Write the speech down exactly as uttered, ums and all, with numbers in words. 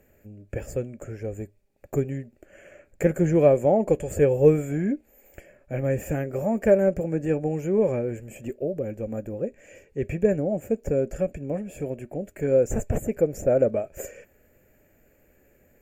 une personne que j'avais connue quelques jours avant. Quand on s'est revus, elle m'avait fait un grand câlin pour me dire bonjour. Je me suis dit, oh, bah, elle doit m'adorer. Et puis, ben non, en fait, euh, très rapidement, je me suis rendu compte que ça se passait comme ça, là-bas.